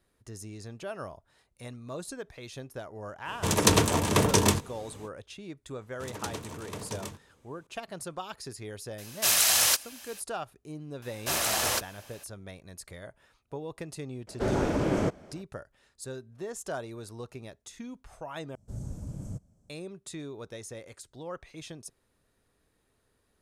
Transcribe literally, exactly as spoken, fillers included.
disease in general. And most of the patients that were asked, those goals were achieved to a very high degree. So we're checking some boxes here saying, yeah, that's some good stuff in the vein of the benefits of maintenance care, but we'll continue to dive deeper. So this study was looking at two primary aimed to what they say explore patients